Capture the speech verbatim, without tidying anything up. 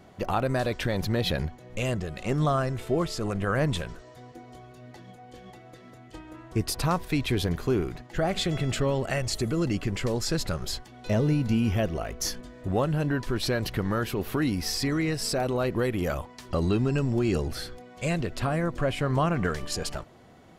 automatic transmission, and an inline four-cylinder engine. Its top features include traction control and stability control systems, L E D headlights, one hundred percent commercial-free Sirius satellite radio, aluminum wheels, and a tire pressure monitoring system.